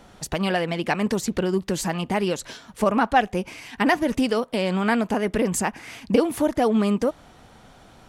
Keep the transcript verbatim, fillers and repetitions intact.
Española de Medicamentos y Productos Sanitarios forma parte, han advertido en una nota de prensa de un fuerte aumento